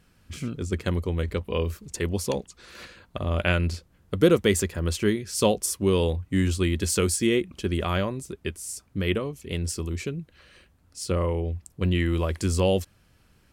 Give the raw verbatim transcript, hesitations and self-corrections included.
mm. is the chemical makeup of table salt. Uh, and a bit of basic chemistry. Salts will usually dissociate to the ions it's made of in solution. So when you like dissolve